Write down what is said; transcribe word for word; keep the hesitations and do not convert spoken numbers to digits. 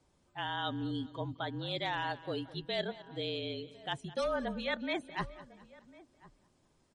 a mi compañera coequiper de casi todos los viernes,